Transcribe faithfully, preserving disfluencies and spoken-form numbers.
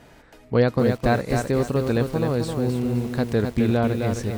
Voy a conectar este otro teléfono, es un Caterpillar S